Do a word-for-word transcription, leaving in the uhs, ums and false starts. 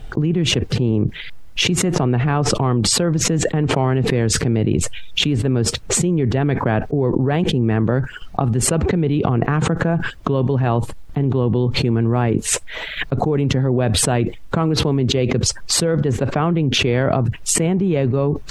leadership team. She sits on the House Armed Services and Foreign Affairs committees. She is the most senior Democrat or ranking member of the Subcommittee on Africa, Global Health, and Global Human Rights. According to her website, Congresswoman Jacobs served as the founding chair of San Diego